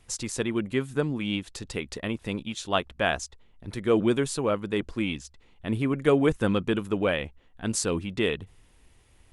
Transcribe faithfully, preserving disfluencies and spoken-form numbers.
He said he would give them leave to take to anything each liked best, and to go whithersoever they pleased, and he would go with them a bit of the way, and so he did.